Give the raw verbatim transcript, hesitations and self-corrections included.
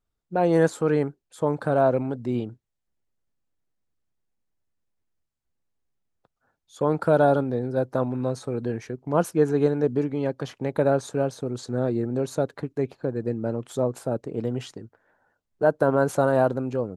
Ben yine sorayım. Son kararımı diyeyim. Son kararım dedin. Zaten bundan sonra dönüş yok. Mars gezegeninde bir gün yaklaşık ne kadar sürer sorusuna yirmi dört saat kırk dakika dedin. Ben otuz altı saati elemiştim. Zaten ben sana yardımcı olmak